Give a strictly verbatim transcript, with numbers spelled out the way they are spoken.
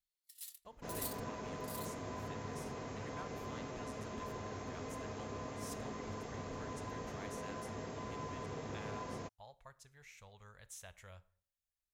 Open Fit is a hobby of personal fitness, and you're bound to find dozens of different workouts that help sculpt the three parts of your triceps, individual abs, all parts of your shoulder, et cetera.